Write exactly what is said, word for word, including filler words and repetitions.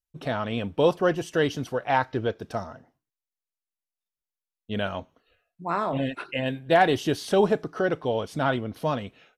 County, and both registrations were active at the time. You know, wow. And, and that is just so hypocritical. It's not even funny.